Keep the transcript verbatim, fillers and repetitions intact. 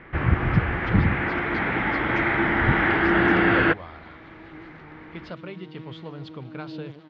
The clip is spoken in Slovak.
Keď sa prejdete po slovenskom krase,